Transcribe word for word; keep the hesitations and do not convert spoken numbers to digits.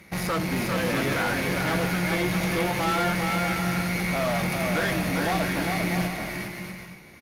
Sunday, Hamilton Beach, Philomar, uh, very, a lot of